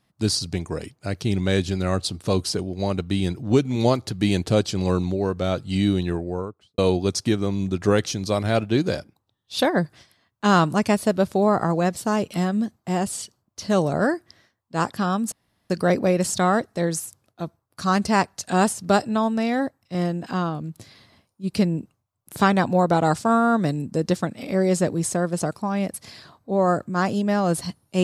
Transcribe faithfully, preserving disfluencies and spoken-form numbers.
this has been great. I can't imagine there aren't some folks that will want to be in, wouldn't want to be in touch and learn more about you and your work. So let's give them the directions on how to do that. Sure. Um, like I said before, our website, m s tiller dot com, is a great way to start. There's a contact us button on there, and um, you can find out more about our firm and the different areas that we service our clients. Or my email is